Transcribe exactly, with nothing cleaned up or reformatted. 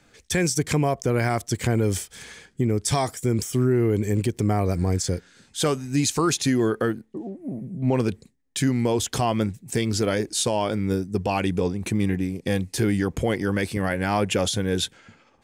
tends to come up that I have to kind of, you know, talk them through and, and get them out of that mindset. So these first two are, are one of the two most common things that I saw in the, the bodybuilding community. And to your point you're making right now, Justin, is